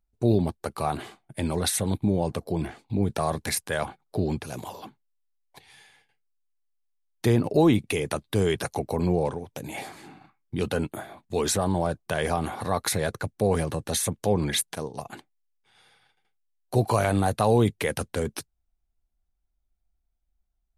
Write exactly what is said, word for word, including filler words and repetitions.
puhumattakaan en ole saanut muualta kuin muita artisteja kuuntelemalla. Tein oikeita töitä koko nuoruuteni, joten voi sanoa, että ihan raksajätkä pohjalta tässä ponnistellaan. Koko ajan näitä oikeita töitä